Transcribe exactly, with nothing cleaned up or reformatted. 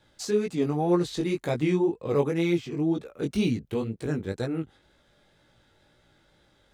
سۭتۍ یِنہٕ وول سری کدیورو گنیش روٗد أتی دۄن ترٛٮ۪ن رٮ۪تن